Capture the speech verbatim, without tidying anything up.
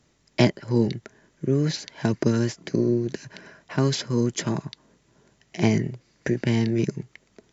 at home Ruth helps do the household chores and prepares meals